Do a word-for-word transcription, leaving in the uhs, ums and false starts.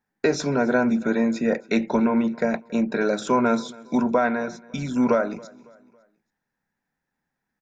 Es una gran diferencia económica entre las zonas urbanas y rurales.